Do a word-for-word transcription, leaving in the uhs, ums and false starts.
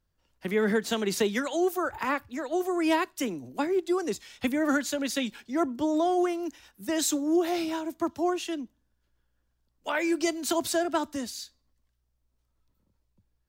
Have you ever heard somebody say, you're overact, you're overreacting? Why are you doing this? Have you ever heard somebody say, you're blowing this way out of proportion? Why are you getting so upset about this?